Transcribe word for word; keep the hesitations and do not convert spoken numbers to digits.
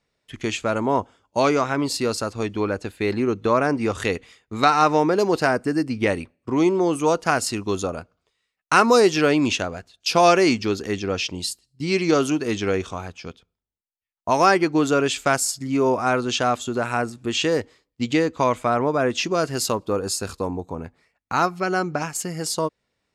تو کشور ما آیا همین سیاست‌های دولت فعلی رو دارند یا خیر و عوامل متعدد دیگری روی این موضوعات تأثیر گذارند. اما اجرایی می شود. چاره‌ای جز اجراش نیست. دیر یا زود اجرایی خواهد شد. آقا اگه گزارش فصلی و ارزش افزوده حذف بشه، دیگه کارفرما برای چی باید حسابدار استخدام بکنه؟ اولا بحث حساب